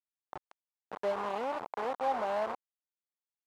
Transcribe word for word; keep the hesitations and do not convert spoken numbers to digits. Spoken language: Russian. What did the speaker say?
Даниил Кругоман.